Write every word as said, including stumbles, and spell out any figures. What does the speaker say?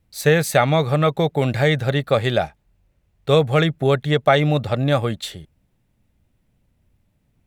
ସେ ଶ୍ୟାମଘନକୁ କୁଣ୍ଢାଇ ଧରି କହିଲା, ତୋ ଭଳି ପୁଅଟିଏ ପାଇ ମୁଁ ଧନ୍ୟ ହୋଇଛି ।